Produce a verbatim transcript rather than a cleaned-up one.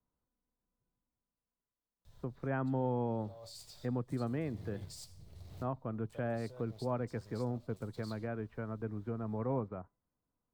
Soffriamo emotivamente, no? Quando c'è quel cuore che si rompe perché magari c'è una delusione amorosa.